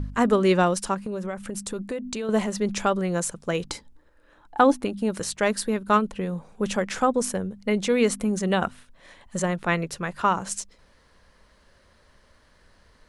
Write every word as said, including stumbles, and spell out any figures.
I believe I was talking with reference to a good deal that has been troubling us of late. I was thinking of the strikes we have gone through, which are troublesome and injurious things enough, as I am finding to my cost.